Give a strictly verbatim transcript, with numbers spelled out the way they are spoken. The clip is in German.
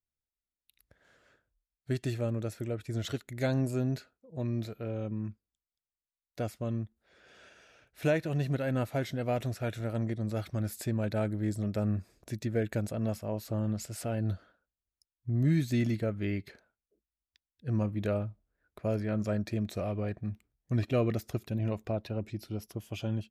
Wichtig war nur, dass wir, glaube ich, diesen Schritt gegangen sind und ähm, dass man vielleicht auch nicht mit einer falschen Erwartungshaltung herangeht und sagt, man ist zehnmal da gewesen und dann sieht die Welt ganz anders aus, sondern es ist ein mühseliger Weg, immer wieder quasi an seinen Themen zu arbeiten. Und ich glaube, das trifft ja nicht nur auf Paartherapie zu, das trifft wahrscheinlich